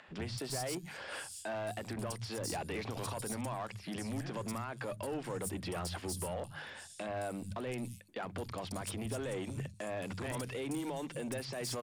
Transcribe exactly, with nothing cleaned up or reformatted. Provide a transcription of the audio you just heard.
wisten zij. Uh, en toen dachten ze, ja, er is nog een gat in de markt. Jullie moeten wat maken over dat Italiaanse voetbal. Um, alleen, ja, een podcast maak je niet alleen. Uh, dat kon maar met één iemand. En destijds was